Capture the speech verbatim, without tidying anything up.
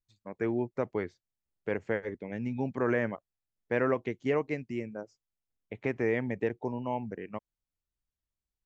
Si no te gusta, pues perfecto, no hay ningún problema. Pero lo que quiero que entiendas es que te deben meter con un hombre, ¿no?